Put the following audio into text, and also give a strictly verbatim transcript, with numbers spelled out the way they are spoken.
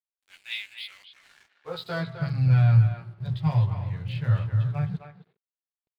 We'll start from uh, the tall one here. Sure. Would you like it?